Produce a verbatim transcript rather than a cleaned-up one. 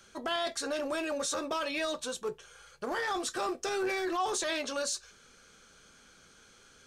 backs and then winning with somebody else's, but the Rams come through here in Los Angeles.